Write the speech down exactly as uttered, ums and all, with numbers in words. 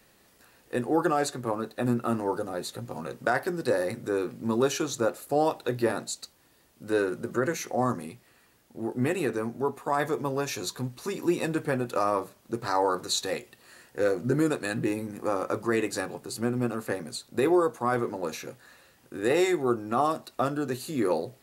an organized component and an unorganized component. Back in the day, the militias that fought against the, the British Army, many of them were private militias, completely independent of the power of the state. Uh, the Minutemen being uh, a great example of this. The Minutemen are famous. They were a private militia. They were not under the heel